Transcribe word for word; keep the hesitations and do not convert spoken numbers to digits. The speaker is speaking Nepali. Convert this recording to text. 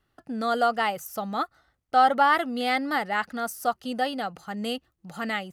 नलगाएसम्म तरबार म्यानमा राख्न सकिँदैन भन्ने भनाइ